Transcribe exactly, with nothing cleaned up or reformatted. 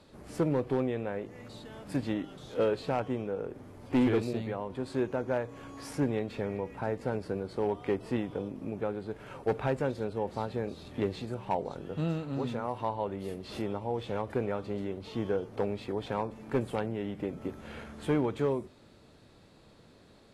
这么多年来，自己呃下定了第一个目标，就是大概四年前我拍《战神》的时候，我给自己的目标就是，我拍《战神》的时候，我发现演戏是好玩的，嗯嗯，我想要好好的演戏，然后我想要更了解演戏的东西，我想要更专业一点点，所以我就